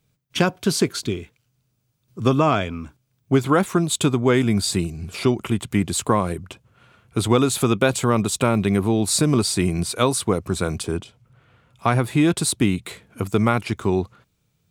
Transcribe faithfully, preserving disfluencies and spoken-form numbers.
Chapter sixty. The Line. With reference to the whaling scene shortly to be described, as well as for the better understanding of all similar scenes elsewhere presented, I have here to speak of the magical